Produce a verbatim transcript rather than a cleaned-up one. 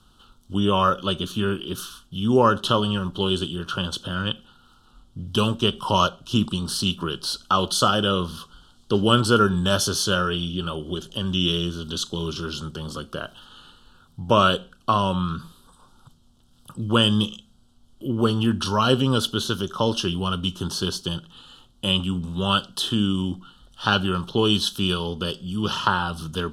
We are like, if you're, if you are telling your employees that you're transparent, don't get caught keeping secrets outside of the ones that are necessary, you know, with N D As and disclosures and things like that. But um, when when you're driving a specific culture, you want to be consistent, and you want to have your employees feel that you have their